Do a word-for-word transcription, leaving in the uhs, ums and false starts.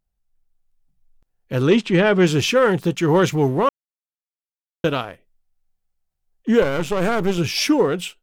At least you have his assurance that your horse will run, said I. Yes, I have his assurance,